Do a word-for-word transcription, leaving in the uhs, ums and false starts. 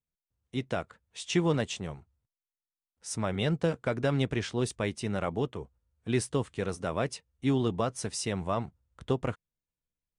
Итак, с чего начнем? С момента, когда мне пришлось пойти на работу, листовки раздавать и улыбаться всем вам, кто проходил